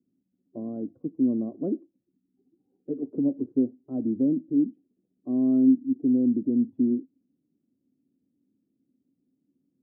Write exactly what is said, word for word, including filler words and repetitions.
by clicking on that link. It will come up with the Add Event page, and you can then begin to